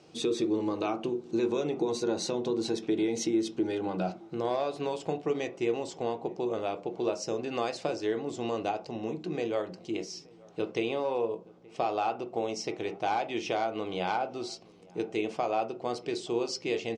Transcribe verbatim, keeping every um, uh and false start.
seu segundo mandato, levando em consideração toda essa experiência e esse primeiro mandato? Nós nos comprometemos com a população de nós fazermos um mandato muito melhor do que esse. Eu tenho falado com os secretários já nomeados, eu tenho falado com as pessoas que a gente